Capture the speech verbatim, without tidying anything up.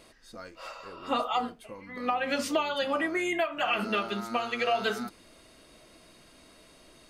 Psych. It was I'm trombone not even smiling. What do you mean? I'm not, I've not been smiling at all this